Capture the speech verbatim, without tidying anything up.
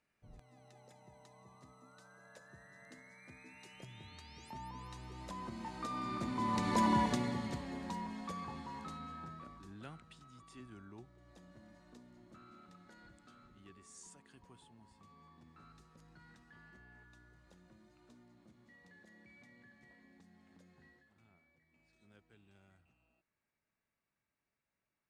Limpidité de l'eau. Il y a des sacrés poissons aussi. Ah, ce qu'on appelle euh,